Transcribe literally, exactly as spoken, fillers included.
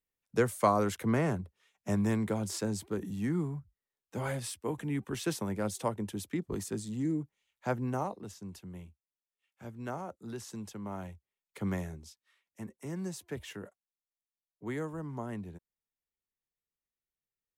their father's command. And then God says, but you, though I have spoken to you persistently, God's talking to his people. He says, you have not listened to me, have not listened to my commands. And in this picture, we are reminded